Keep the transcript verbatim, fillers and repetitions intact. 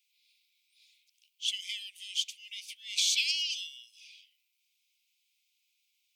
So here in verse twenty-three, so